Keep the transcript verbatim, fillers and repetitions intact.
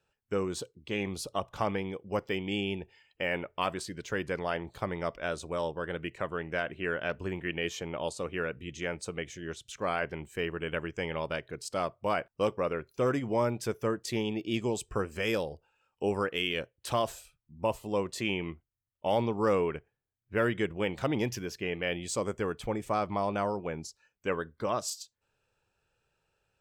those games upcoming, what they mean, and obviously the trade deadline coming up as well. We're going to be covering that here at Bleeding Green Nation, also here at B G N, so make sure you're subscribed and favorited everything and all that good stuff. But look, brother, thirty-one to thirteen, Eagles prevail over a tough Buffalo team on the road. Very good win. Coming into this game, man, you saw that there were twenty-five mile an hour winds. There were gusts